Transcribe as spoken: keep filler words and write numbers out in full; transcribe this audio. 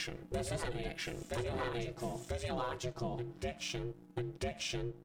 This is an addiction. Physiological, physiological addiction, addiction.